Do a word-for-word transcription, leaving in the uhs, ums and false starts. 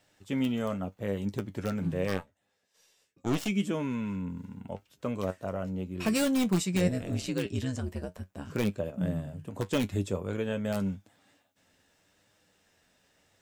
유시민 의원 앞에 인터뷰 들었는데 음. 의식이 좀 없었던 것 같다라는 얘기를. 박 의원님 보시기에는 네. 의식을 잃은 상태 같았다. 그러니까요. 음. 네. 좀 걱정이 되죠. 왜 그러냐면